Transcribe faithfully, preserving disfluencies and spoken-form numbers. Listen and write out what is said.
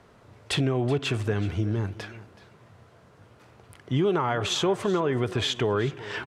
to know which of them he meant. You and I are so familiar with this story,